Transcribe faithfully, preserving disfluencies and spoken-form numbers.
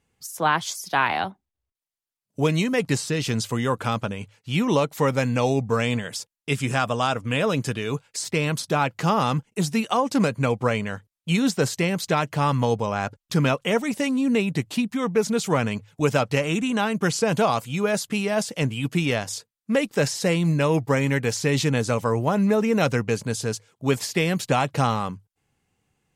slash style. When you make decisions for your company, you look for the no-brainers. If you have a lot of mailing to do, Stamps dot com is the ultimate no-brainer. Use the Stamps dot com mobile app to mail everything you need to keep your business running with up to eighty-nine percent off U S P S and U P S. Make the same no-brainer decision as over one million other businesses with Stamps dot com.